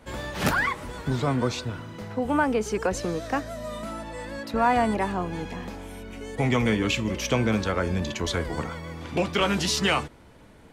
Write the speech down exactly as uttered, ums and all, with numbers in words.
무수한 것이냐? 보고만 계실 것입니까? 조아연이라 하옵니다. 공경 내 여식으로 추정되는 자가 있는지 조사해보거라. 뭐 어떠라는 짓이냐?